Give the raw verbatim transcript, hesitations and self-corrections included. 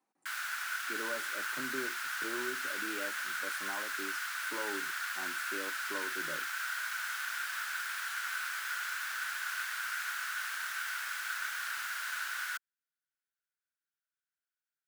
It was a conduit through which ideas and personalities flowed and still flow today.